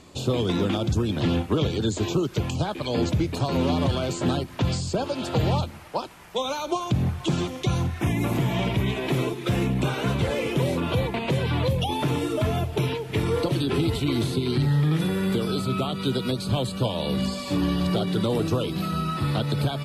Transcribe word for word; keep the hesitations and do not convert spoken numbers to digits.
Surely you're not dreaming. Really, it is the truth. The Capitals beat Colorado last night seven to one. What? What I want, you got me for. W P G C, there is a doctor that makes house calls. Doctor Noah Drake at the Capitals.